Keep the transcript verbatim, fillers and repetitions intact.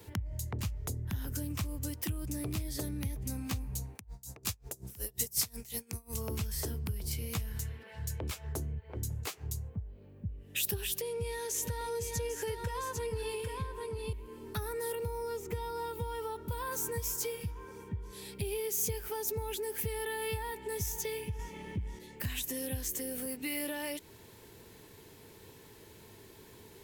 Огоньку быть трудно незаметному в эпицентре нового события. Что ж ты не осталась в тихой гавани, а нырнула с головой в опасности? Из всех возможных вероятностей каждый раз ты выбираешь